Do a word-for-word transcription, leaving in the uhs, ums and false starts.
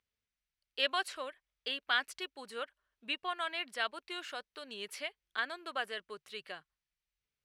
এ বছর এই পাঁচটি পুজোর বিপণনের যাবতীয় স্বত্ব নিয়েছে আনন্দবাজার পত্রিকা।